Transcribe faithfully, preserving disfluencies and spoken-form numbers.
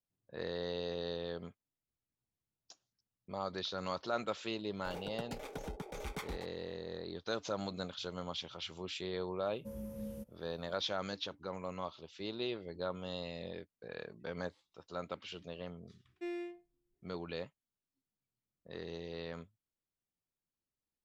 מה עוד יש לנו? אטלנטה פילי מעניין. יותר צמוד אני חושב ממה שחשבו שיהיה אולי. ונראה שהמצ'אפ גם לא נוח לפילי, וגם באמת אטלנטה פשוט נראים מעולה.